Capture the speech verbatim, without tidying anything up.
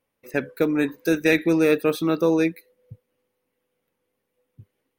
heb gymryd dyddiau gwyliau dros y Nadolig?